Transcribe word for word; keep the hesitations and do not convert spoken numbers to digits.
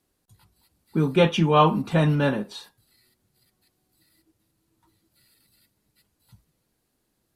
We'll get you out in ten minutes.